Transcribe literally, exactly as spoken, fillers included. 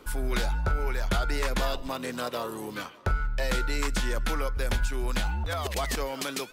Fool ya, fool ya. I be a bad man in another room ya. Hey D J, pull up them tune ya. Watch how me look